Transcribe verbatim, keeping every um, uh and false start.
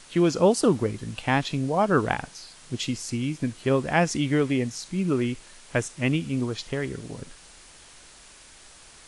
He was also great in catching water rats, which he seized and killed as eagerly and speedily as any English terrier would.